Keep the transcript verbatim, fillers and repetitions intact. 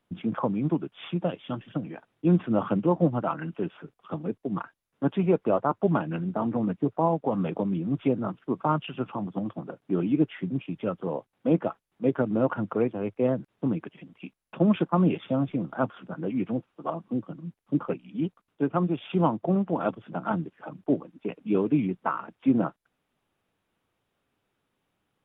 性透明度的期待相去甚远。因此呢，很多共和党人对此很为不满。那这些表达不满的人当中呢，就包括美国民间呢自发支持川普总统的有一个群体叫做 MEGA Make America Great Again 这么一个群体。同时他们也相信爱普斯坦的狱中死亡很可能很可疑，所以他们就希望公布爱普斯坦案的全部文件，有利于打击呢